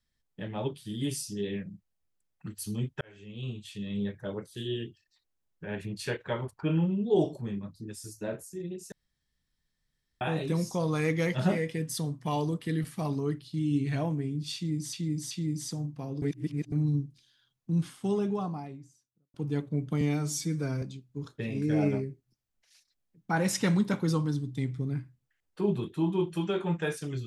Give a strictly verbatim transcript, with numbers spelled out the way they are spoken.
é maluquice, é putz, muita gente, né? E acaba que a gente acaba ficando um louco mesmo aqui nessa cidade. Se, se... Ah, Pô, é tem um isso. colega que é, Aham. que é de São Paulo que ele falou que realmente se, se São Paulo tem um, um fôlego a mais para poder acompanhar a cidade, Tem, cara. porque parece que é muita coisa ao mesmo tempo, né? Tudo, tudo, tudo acontece ao mesmo